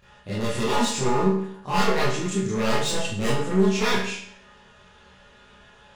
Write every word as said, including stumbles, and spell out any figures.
And if it is true, I want you to drag such men from the church.